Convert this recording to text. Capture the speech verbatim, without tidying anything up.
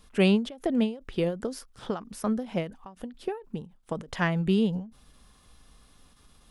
Strange as it may appear, those clumps on the head often cured me for the time being.